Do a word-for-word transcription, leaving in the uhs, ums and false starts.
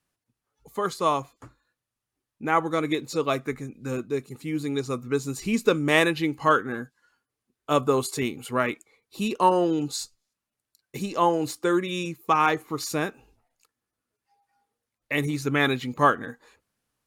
first off, now we're going to get into like the, the the confusingness of the business. He's the managing partner of those teams, right? He owns he owns thirty-five percent, and he's the managing partner.